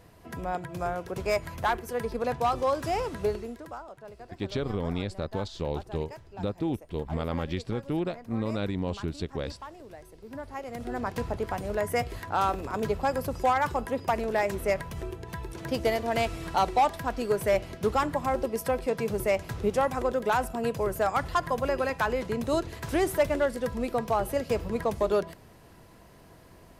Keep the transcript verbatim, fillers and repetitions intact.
Che Cerroni è stato assolto da tutto, ma la magistratura non ha rimosso il sequestro. ঠিক তেনেধৰণে পথ ফাটি গৈছে, দোকান পোহাৰতো বিস্তৰ ক্ষতি হৈছে, ভিতৰ ভাগতো গ্লাছ ভাঙি পৰিছে। অৰ্থাৎ ক'বলৈ গ'লে কালিৰ দিনটোত ত্ৰিশ ছেকেণ্ডৰ যিটো ভূমিকম্প আছিল সেই ভূমিকম্পটোত